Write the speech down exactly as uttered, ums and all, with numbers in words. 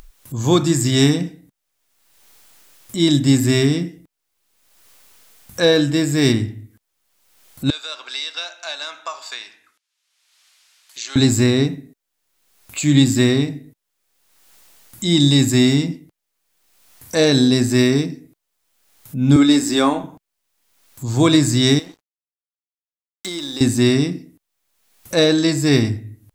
vous disiez, il disait, elle disait. Le verbe lire à l'imparfait. Je lisais, tu lisais, il lisait, elle lisait, nous lisions, vous lisiez, il lisait, elle lisait.